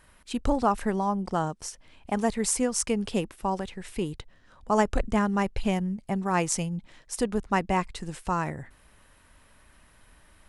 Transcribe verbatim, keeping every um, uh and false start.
She pulled off her long gloves and let her sealskin cape fall at her feet, while I put down my pen and, rising, stood with my back to the fire.